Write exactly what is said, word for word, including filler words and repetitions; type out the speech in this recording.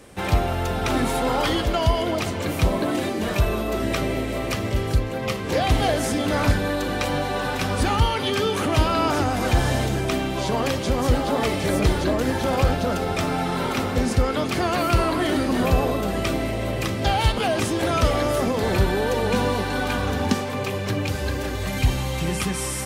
Before you know it, before you know it, yeah, Messina, don't you cry. Joy, joy, joy, joy, joy, joy, joy is gonna come in the morning. Yeah, Messina. Is this